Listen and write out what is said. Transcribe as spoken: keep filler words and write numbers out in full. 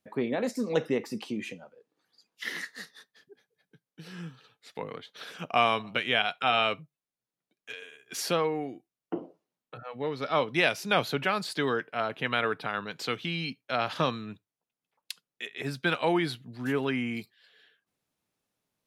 queen. I just didn't like the execution of it. Spoilers. Um, but yeah. Uh, so uh, what was it? Oh, yes. No. So Jon Stewart uh, came out of retirement. So he uh, um, has been always really